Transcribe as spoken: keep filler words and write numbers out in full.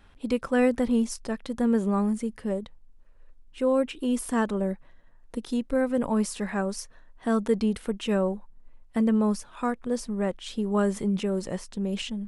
He declared that he stuck to them as long as he could. George E. Sadler, the keeper of an oyster house, held the deed for Joe, and a most heartless wretch he was in Joe's estimation.